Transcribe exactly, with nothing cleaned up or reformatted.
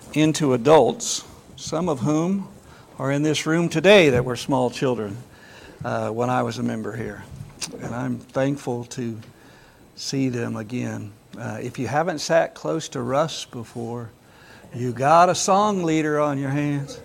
into adults, some of whom are in this room today that were small children uh, when I was a member here. And I'm thankful to see them again. Uh, if you haven't sat close to Russ before, you got a song leader on your hands.